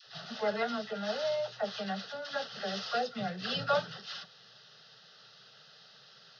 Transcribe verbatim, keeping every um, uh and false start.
Cuadernos de una vez, aquí en azul, porque después me olvido.